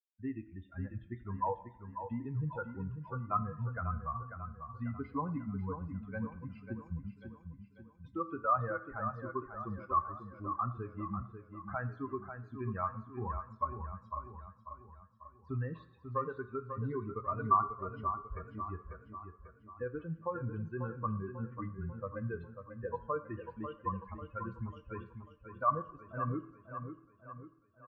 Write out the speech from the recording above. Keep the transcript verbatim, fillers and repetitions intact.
lediglich eine Entwicklung auf, die im Hintergrund schon lange im Gang war. Sie beschleunigen nur diesen Trend und spitzen ihn zu. Es dürfte daher kein Zurück zum Status quo ante geben, kein Zurück zu den Jahren vor zweitausendzwei. Zunächst soll der Begriff neoliberale Marktwirtschaft präzisiert werden. Er wird im folgenden Sinne von Milton Friedman verwendet, der auch häufig schlicht von Kapitalismus spricht. Damit ist eine mögliche